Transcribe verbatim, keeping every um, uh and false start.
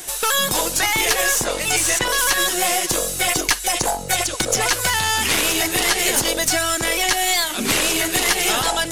Mucho quieres 이제 무슨 해줘 정말 미안해 집에 전화해 미안해